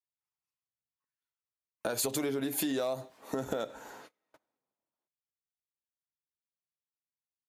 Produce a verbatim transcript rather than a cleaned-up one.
Ah, surtout les jolies filles, hein.